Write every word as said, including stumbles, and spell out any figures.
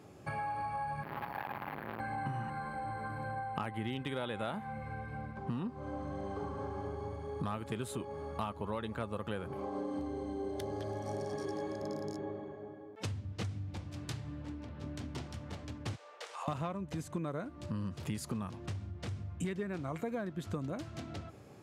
ఆ గిరి ఇంటికి రాలేదా? నాకు తెలుసు ఆ కుర్రాడు ఇంకా దొరకలేదని. ఆహారం తీసుకున్నారా? తీసుకున్నాను. ఏదైనా నలతగా అనిపిస్తోందా?